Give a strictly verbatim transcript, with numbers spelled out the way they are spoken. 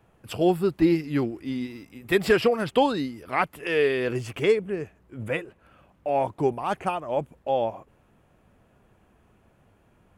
truffet det jo i, i den situation, han stod i, ret øh, risikable valg, og gå meget klart op og